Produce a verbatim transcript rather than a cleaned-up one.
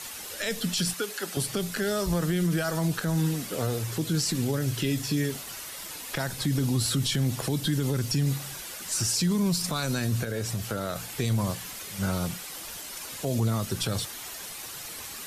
ето, че стъпка по стъпка вървим, вярвам към каквото и да си говорим, Кейти, както и да го сучим, каквото и да въртим. Със сигурност това е най-интересната тема на по-голямата част